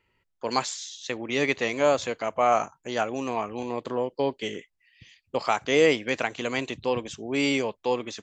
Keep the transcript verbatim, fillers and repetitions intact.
por más seguridad que tenga, o sea, capaz hay alguno, algún otro loco que lo hackee y ve tranquilamente todo lo que subí o todo lo que se